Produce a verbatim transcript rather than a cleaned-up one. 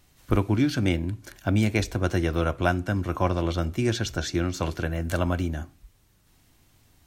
Però, curiosament, a mi aquesta batalladora planta em recorda les antigues estacions del trenet de la Marina.